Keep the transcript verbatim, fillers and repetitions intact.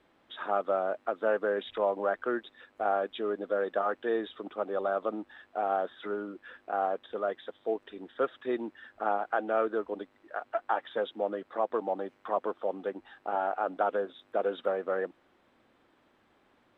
have a, a very, very strong record uh, during the very dark days from twenty eleven uh, through uh, to the likes of fourteen fifteen, uh, and now they're going to access money, proper money, proper funding, uh, and that is that is very, very important.